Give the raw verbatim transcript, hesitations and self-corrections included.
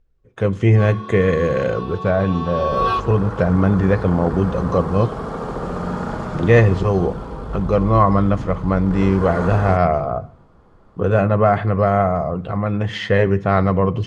كان في هناك آه، بتاع ال- الفرن بتاع المندي ده كان موجود، أجرناه جاهز هو. أجرناه وعملنا فراخ مندي، وبعدها بدأنا بقى احنا بقى عملنا الشاي بتاعنا برضو.